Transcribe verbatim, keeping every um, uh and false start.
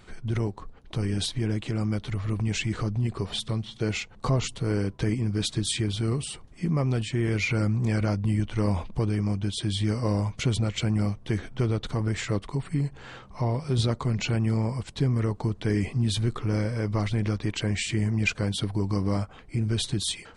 dróg. To jest wiele kilometrów również i chodników, stąd też koszt tej inwestycji wzrósł i mam nadzieję, że radni jutro podejmą decyzję o przeznaczeniu tych dodatkowych środków i o zakończeniu w tym roku tej niezwykle ważnej dla tej części mieszkańców Głogowa inwestycji.